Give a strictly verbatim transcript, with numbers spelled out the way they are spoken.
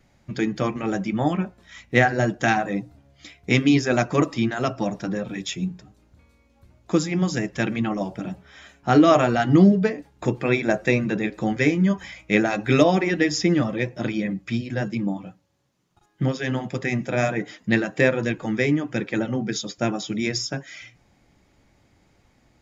intorno alla dimora e all'altare e mise la cortina alla porta del recinto. Così Mosè terminò l'opera. Allora la nube coprì la tenda del convegno e la gloria del Signore riempì la dimora. Mosè non poté entrare nella terra del convegno perché la nube sostava su di essa